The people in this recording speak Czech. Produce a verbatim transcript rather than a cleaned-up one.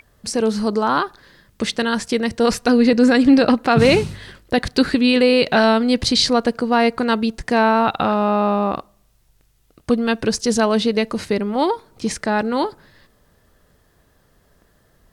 se rozhodla po čtrnácti dnech toho vztahu, že jdu za ním do Opavy, tak v tu chvíli uh, mně přišla taková jako nabídka, uh, pojďme prostě založit jako firmu, tiskárnu.